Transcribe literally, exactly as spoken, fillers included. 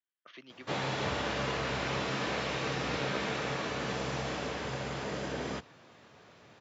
عارفين يجيبوا